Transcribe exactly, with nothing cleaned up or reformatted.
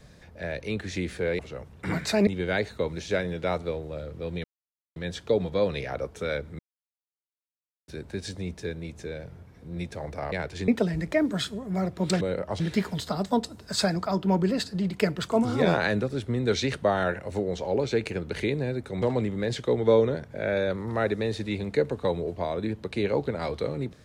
Uh, inclusief uh, zo. Maar het zijn nieuwe wijken gekomen, dus er zijn inderdaad wel, uh, wel meer mensen komen wonen. Ja, dat uh, dit is niet, uh, niet, uh, niet te handhaven. Ja, het is in... Niet alleen de campers waar het problematiek als... ontstaat, want het zijn ook automobilisten die de campers komen halen. Ja, en dat is minder zichtbaar voor ons allen, zeker in het begin. Hè. Er komen allemaal nieuwe mensen komen wonen, uh, maar de mensen die hun camper komen ophalen, die parkeren ook een auto. En die